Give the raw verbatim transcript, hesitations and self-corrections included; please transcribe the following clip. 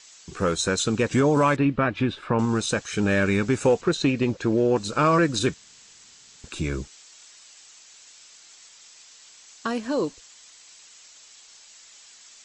Process and get your I D badges from reception area before proceeding towards our exhibit queue. I hope